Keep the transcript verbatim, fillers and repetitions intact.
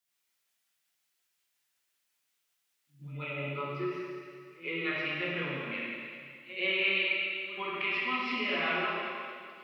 Bueno, entonces, eh, la siguiente pregunta, mira. Eh, ¿por qué es considerado